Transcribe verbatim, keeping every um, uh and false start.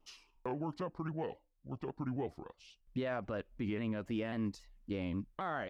it worked out pretty well. Worked out pretty well for us. Yeah, but beginning of the end game. All right.